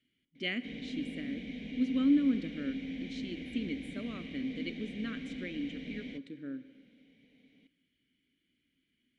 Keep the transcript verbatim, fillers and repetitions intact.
Death, she said, was well known to her, and she had seen it so often that it was not strange or fearful to her.